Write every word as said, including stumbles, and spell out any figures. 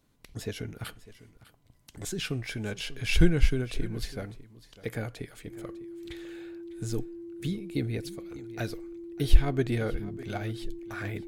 Sehr schön. Ach, sehr schön. Ach, das ist schon ein schöner, schöner, schöner Tee, muss ich sagen. Leckerer Tee auf jeden Fall. So, wie gehen wir jetzt voran? Also, ich habe dir gleich ein